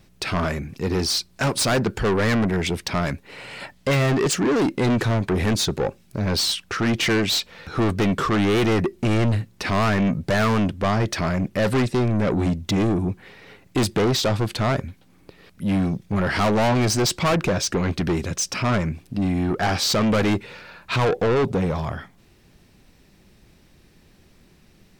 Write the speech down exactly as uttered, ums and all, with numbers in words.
time. It is outside the parameters of time. And it's really incomprehensible as creatures who have been created in time, bound by time. Everything that we do is based off of time. You wonder, how long is this podcast going to be? That's time. You ask somebody how old they are.